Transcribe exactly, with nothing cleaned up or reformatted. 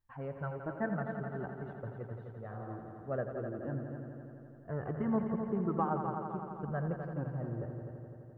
حياتنا وذكرنا شو هلأ بيشبه هذا الشيء على الولد والأم. آه، قد إيه مرتبطين ببعض، كيف بدنا نكسر هال